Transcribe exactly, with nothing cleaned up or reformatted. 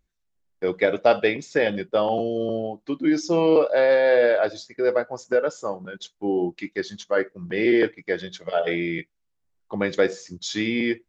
Eu quero estar bem em cena. Então, tudo isso é, a gente tem que levar em consideração, né? Tipo, o que que a gente vai comer, o que que a gente vai, como a gente vai se sentir.